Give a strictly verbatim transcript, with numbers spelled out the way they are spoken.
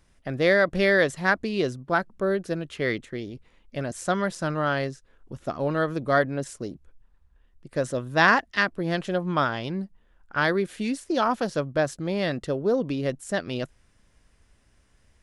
and there appear as happy as blackbirds in a cherry tree in a summer sunrise with the owner of the garden asleep. Because of that apprehension of mine, I refused the office of best man till Willoughby had sent me a